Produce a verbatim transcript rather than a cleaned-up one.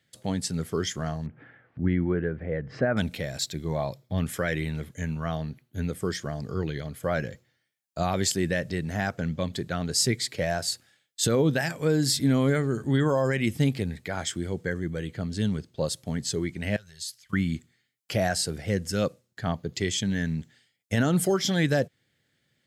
points in the first round, we would have had seven casts to go out on Friday in the in round in the first round early on Friday. Uh, obviously, that didn't happen. Bumped it down to six casts. So that was, you know, we were, we were already thinking, gosh, we hope everybody comes in with plus points so we can have this three casts of heads up competition. And and unfortunately, that